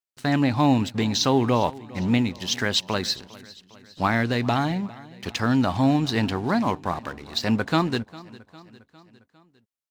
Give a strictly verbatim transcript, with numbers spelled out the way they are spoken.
family homes being sold off in many distressed places. Why are they buying? To turn the homes into rental properties and become the